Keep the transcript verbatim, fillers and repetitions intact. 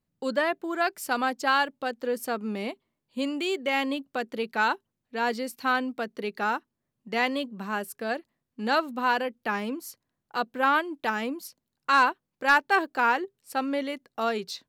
उदयपुरक समाचार पत्रसभमे हिन्दी दैनिक पत्रिका Rajasthan Patrika, Dainik Bhaskar, Navbharat times, Aparanh times आ प्रातःकाल सम्मिलित अछि।